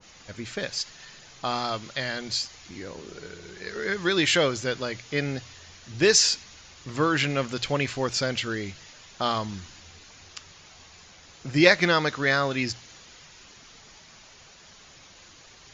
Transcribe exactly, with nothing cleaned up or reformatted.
heavy fist. Um, and, you know, it, it really shows that, like, in this version of the twenty-fourth century, um, the economic realities